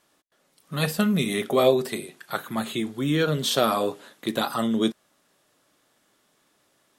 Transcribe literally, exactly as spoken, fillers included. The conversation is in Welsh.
Wnaethon ni ei gweld hi, ac mae hi wir yn sâl gyda annwyd.